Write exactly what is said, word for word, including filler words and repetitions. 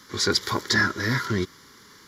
What's that's popped out there?